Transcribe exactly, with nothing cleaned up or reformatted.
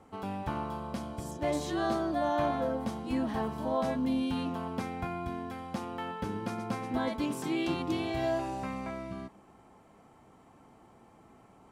Special love you have for me, my Dixie dear.